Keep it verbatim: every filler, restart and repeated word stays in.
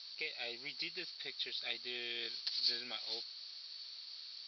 Okay, I redid these pictures. I did, this is my old